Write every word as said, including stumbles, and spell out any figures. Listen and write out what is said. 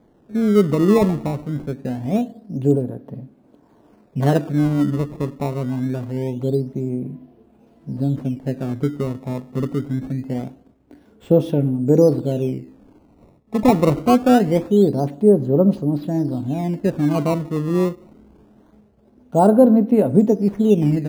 कि ये दलीय अनुशासन से क्या है जुड़े रहते हैं। भारत में निरक्षरता का मामला हो, गरीबी, जनसंख्या का अधिक अर्थात बढ़ती जनसंख्या, शोषण, बेरोजगारी तथा भ्रष्टाचार जैसी राष्ट्रीय ज्वलंत समस्याएं जो हैं उनके समाधान के लिए कारगर नीति अभी तक इसलिए नहीं